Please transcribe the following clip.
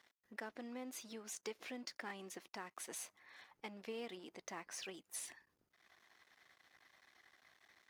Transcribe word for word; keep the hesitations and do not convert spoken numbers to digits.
Governments use different kinds of taxes and vary the tax rates.